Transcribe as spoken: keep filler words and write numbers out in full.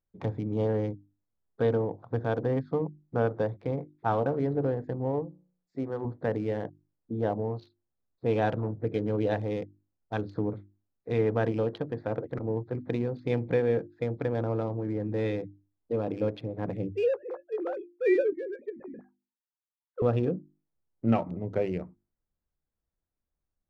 casi nieve, pero a pesar de eso, la verdad es que ahora viéndolo de ese modo, sí me gustaría, digamos, pegarme un pequeño viaje al sur. Eh, Bariloche, a pesar de que no me gusta el frío, siempre, ve- siempre me han hablado muy bien de, de Bariloche en Argentina. ¿Tú has ido? No, nunca he ido.